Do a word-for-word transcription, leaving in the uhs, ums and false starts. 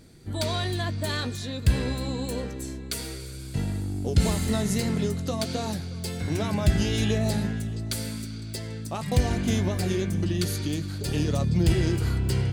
Вольно там живут. Упав на землю кто-то на могиле, оплакивает близких и родных.